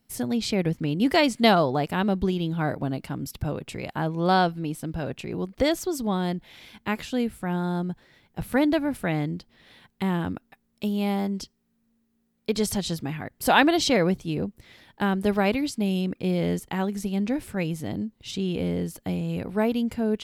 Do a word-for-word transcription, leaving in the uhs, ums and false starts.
recently shared with me. And you guys know, like, I'm a bleeding heart when it comes to poetry. I love me some poetry. Well, this was one actually from a friend of a friend. Um, and it just touches my heart. So I'm going to share with you. Um, the writer's name is Alexandra Frazen. She is a writing coach,